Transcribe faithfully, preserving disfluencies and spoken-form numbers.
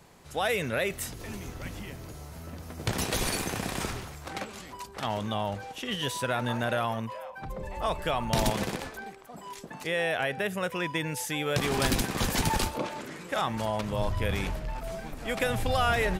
Flying, right? Enemy right here. Oh no, she's just running around. Oh, come on. Yeah, I definitely didn't see where you went. Come on, Valkyrie. You can fly and